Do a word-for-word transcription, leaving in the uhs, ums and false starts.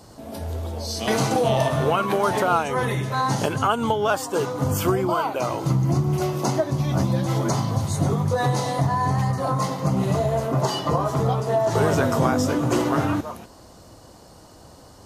One more time. An unmolested three window. There's a classic Beamer.